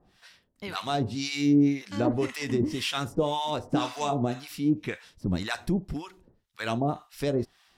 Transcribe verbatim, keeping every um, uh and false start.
Et la oui. magie, la beauté de ses chansons, sa voix magnifique. Il a tout pour vraiment faire